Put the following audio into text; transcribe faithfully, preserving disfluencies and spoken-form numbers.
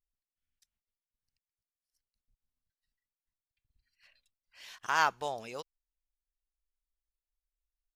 Ah, bom, eu